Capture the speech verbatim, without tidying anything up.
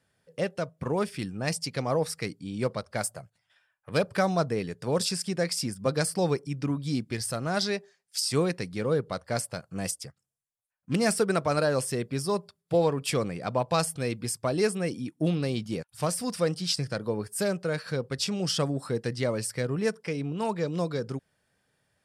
Это профиль Насти Комаровской и ее подкаста. Вебкам-модели, творческий таксист, богословы и другие персонажи – все это герои подкаста Насти. Мне особенно понравился эпизод «Повар-ученый» об опасной, бесполезной и умной еде. Фастфуд в античных торговых центрах, почему шавуха – это дьявольская рулетка и многое-многое другое.